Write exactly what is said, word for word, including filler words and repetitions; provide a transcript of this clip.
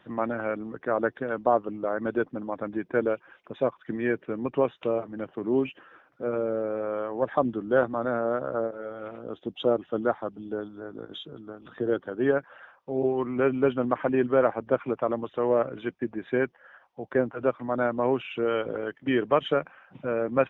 معناها على بعض العمادات من المعتمدية تلا تساقط كميات متوسطة من الثلوج. أه والحمد لله معناها أه استبشار الفلاحة بالخيرات هذه. واللجنة المحلية البارحة دخلت على مستوى جي بي دي سات، وكان تدخل معناها ماهوش كبير برشا، مس